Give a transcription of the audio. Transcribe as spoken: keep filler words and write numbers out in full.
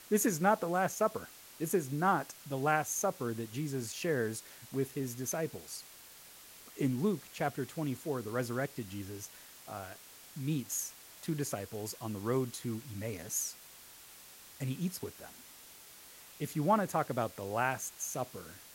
This is not the Last Supper. This is not the Last Supper that Jesus shares with his disciples. In Luke chapter twenty-four, the resurrected Jesus uh, meets two disciples on the road to Emmaus, and he eats with them. If you want to talk about the Last Supper,